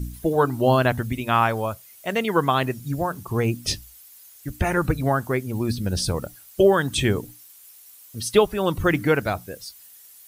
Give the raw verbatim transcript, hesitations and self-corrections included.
four and one after beating Iowa. And then you're reminded you weren't great. You're better, but you weren't great, and you lose to Minnesota. Four and two. I'm still feeling pretty good about this.